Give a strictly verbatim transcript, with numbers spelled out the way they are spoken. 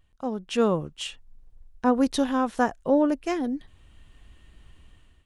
Oh, George, are we to have that all again?